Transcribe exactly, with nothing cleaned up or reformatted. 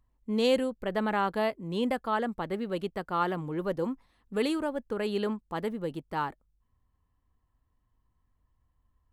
நேரு பிரதமராக நீண்ட காலம் பதவி வகித்த காலம் முழுவதும் வெளியுறவுத் துறையிலும் பதவி வகித்தார்.